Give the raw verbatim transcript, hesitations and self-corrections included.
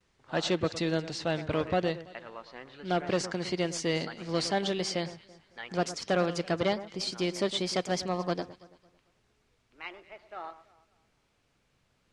Ачи Бхактивиданта с вами Прабхупады на пресс-конференции в Лос-Анджелесе двадцать второго декабря тысяча девятьсот шестьдесят восьмого года.